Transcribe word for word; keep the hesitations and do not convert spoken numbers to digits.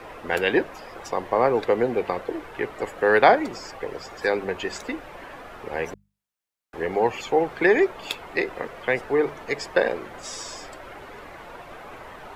Manolith, ça ressemble pas mal aux communes de tantôt. Gift of Paradise, Celestial Majesty, Remorseful Cleric et un Tranquil Expanse.